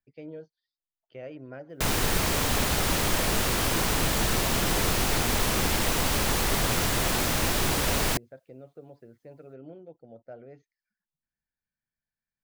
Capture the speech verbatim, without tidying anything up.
pequeños que hay más de lo que... Pensar que no somos el centro del mundo, como tal vez